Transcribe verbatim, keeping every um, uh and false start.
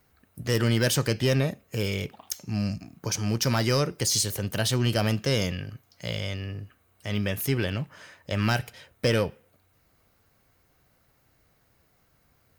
del universo que tiene, eh, pues mucho mayor que si se centrase únicamente en, en, en Invencible, ¿no? En Mark, pero